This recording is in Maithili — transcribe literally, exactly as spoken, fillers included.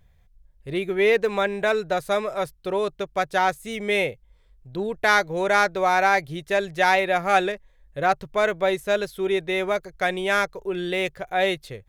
ऋग्वेद मण्डल दसम स्तोत्र पचासीमे, दू टा घोड़ा द्वारा घीचल जाय रहल रथपर बैसल सूर्यदेवक कनियाँक उल्लेख अछि।